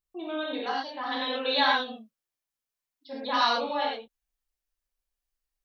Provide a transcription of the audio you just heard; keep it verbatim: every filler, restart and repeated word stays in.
นี่มันวันหยุดราชการนะรู้หรือยังหยุดยาวด้วย